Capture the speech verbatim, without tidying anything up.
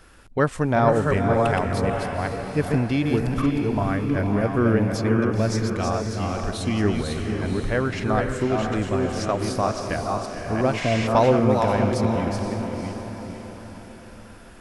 Wherefore now obey my counsel. If indeed with prudent mind and reverence in the blessed God ye pursue your way, and perish not foolishly by a self-sought death, or rush following the guidance of youth.